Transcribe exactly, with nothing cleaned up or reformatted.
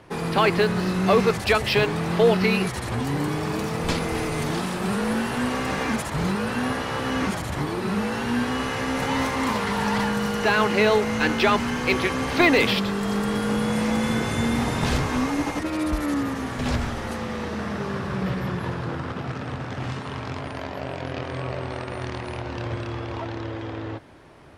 Tightens, over junction, forty. Downhill and jump into finished.